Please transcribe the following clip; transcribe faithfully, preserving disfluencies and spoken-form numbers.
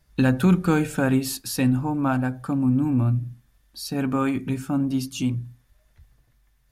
La turkoj faris senhoma la komunumon, serboj refondis ĝin.